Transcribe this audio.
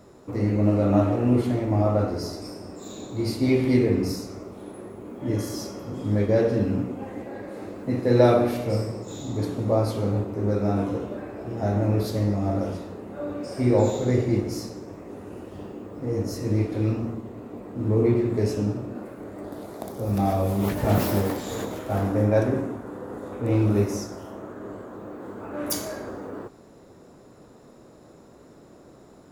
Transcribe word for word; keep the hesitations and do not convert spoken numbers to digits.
The Revolutionary Maharajas, these appearance, this magazine, Nityalabhishta, Vishnupaswa, Bhaktivedanta, Revolutionary Maharaj, he offered his, his written glorification. So now we translate from Bengali to English.